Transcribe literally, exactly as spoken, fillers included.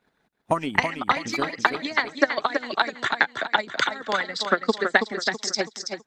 Honey, honey, um, honey. I do, I, yeah, so I, I, I, I parboil it for a couple of seconds just to take, to take